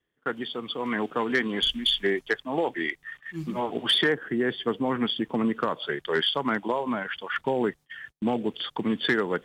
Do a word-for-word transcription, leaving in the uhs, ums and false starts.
Дистанционное управление в смысле технологий, но у всех есть возможности коммуникации. То есть самое главное, что школы могут коммуницировать